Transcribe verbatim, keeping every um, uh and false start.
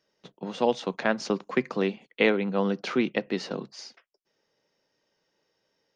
was also cancelled quickly, airing only three episodes.